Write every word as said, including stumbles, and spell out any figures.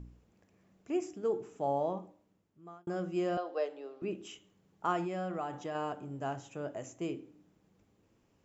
Please look for Manervia when you reach Ayer Rajah Industrial Estate.